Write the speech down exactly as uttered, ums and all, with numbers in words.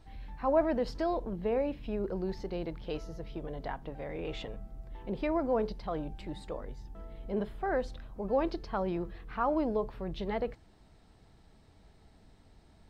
However, there's still very few elucidated cases of human adaptive variation. And here we're going to tell you two stories. In the first, we're going to tell you how we look for genetic